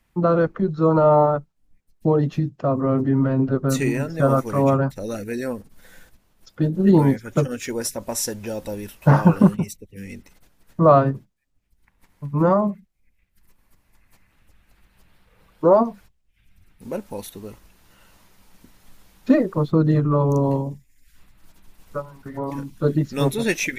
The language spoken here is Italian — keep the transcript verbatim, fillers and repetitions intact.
andare più zona fuori città probabilmente per Sì, iniziare andiamo a fuori trovare città, dai, vediamo. speedlink. Magari facciamoci questa passeggiata virtuale negli Stati Uniti. Vai. No? No? Un bel posto però. Sì, posso dirlo veramente che è un Cioè, bellissimo non so se posto. ci